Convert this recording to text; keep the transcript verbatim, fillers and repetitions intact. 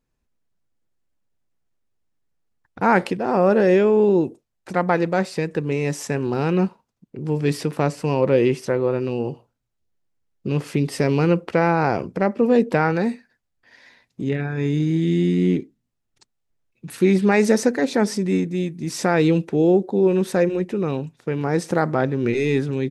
Ah, que da hora. Eu trabalhei bastante também essa semana. Vou ver se eu faço uma hora extra agora no, no fim de semana pra, pra aproveitar, né? E aí fiz mais essa questão assim de, de, de sair um pouco. Eu não saí muito, não. Foi mais trabalho mesmo.